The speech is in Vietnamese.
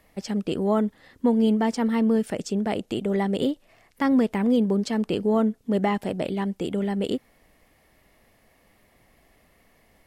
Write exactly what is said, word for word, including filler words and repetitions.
hai trăm tỷ won, một nghìn ba trăm hai mươi phẩy chín mươi bảy tỷ đô la Mỹ, tăng mười tám nghìn bốn trăm tỷ won, mười ba phẩy bảy mươi lăm tỷ đô la Mỹ.